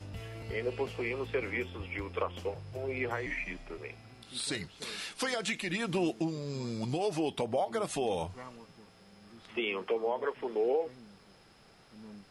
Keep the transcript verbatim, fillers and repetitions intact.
E ainda possuímos serviços de ultrassom e raio-x também. Sim. Foi adquirido um novo tomógrafo? Sim, um tomógrafo novo.